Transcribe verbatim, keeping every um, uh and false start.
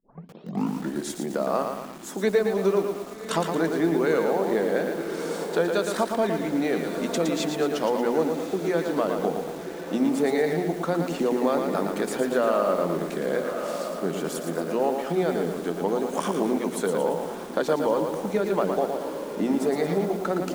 알겠습니다. 소개된 분들은 다 보내드리는 거예요. 예. 자, 일단 사팔육이 님, 이천이십 년 좌우명은 포기하지 말고 인생의 행복한 기억만 남게 살자라고 이렇게 보내주셨습니다. 좀 평이하네요. 그죠? 건강이 확 오는 게 없어요. 다시 한번 포기하지 말고 인생의 행복한